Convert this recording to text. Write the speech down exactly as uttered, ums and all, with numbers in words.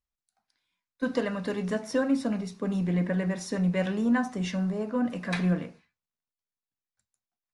Tutte le motorizzazioni sono disponibili per le versioni berlina, station wagon e cabriolet.